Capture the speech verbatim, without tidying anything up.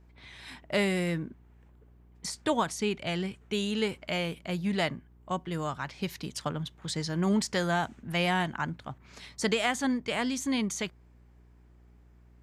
Øh, stort set alle dele af, af Jylland oplever ret heftige trolddomsprocesser. Nogle steder værre end andre. Så det er, sådan, det er lige sådan en sektor,